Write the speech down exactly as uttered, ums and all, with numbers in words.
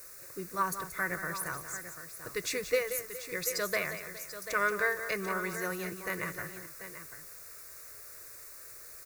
We've lost a part of ourselves. But the truth is, you're still there, stronger and more resilient than ever.